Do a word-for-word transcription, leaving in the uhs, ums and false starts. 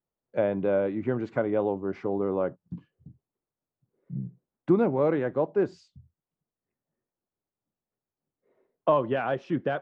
And uh, you hear him just kind of yell over his shoulder, like, "Don't worry, I got this." Oh, yeah, I shoot that